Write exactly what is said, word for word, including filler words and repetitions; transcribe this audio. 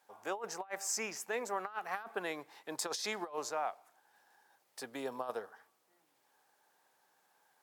Village life ceased. Things were not happening until she rose up to be a mother.